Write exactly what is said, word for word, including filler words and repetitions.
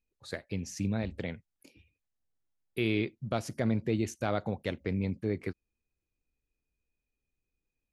o sea, encima del tren. Eh, básicamente ella estaba como que al pendiente de que